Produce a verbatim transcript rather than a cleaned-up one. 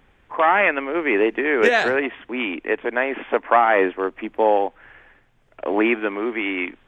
cry in the movie. They do. It's yeah. really sweet. It's a nice surprise where people leave the movie